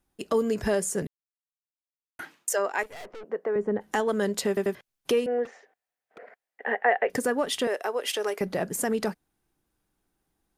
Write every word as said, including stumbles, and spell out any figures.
the only person. So I, I think that there is an element of, of games. Because I, I, I watched a I watched a, like a, a semi doc